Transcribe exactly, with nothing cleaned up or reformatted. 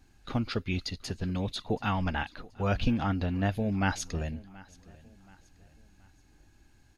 contributed to the Nautical Almanac, working under Nevil Maskelyne.